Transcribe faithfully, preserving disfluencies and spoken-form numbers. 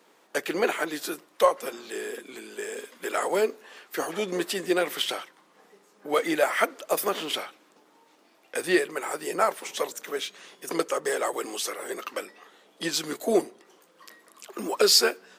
لكن المنحة اللي تعطى للأعوان في حدود مئتين دينار في الشهر وإلى حد اثناش شهر. هذه المنحة هذه نعرفوا الشرط كيفاش يتمتع بها الأعوان المسترعين قبل. يلزم يكون المؤسسة